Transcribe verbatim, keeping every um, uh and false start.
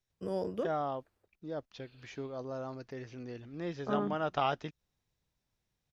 Ne oldu? Ya yapacak bir şey yok. Allah rahmet eylesin diyelim. Neyse, Aa, sen bana tatil.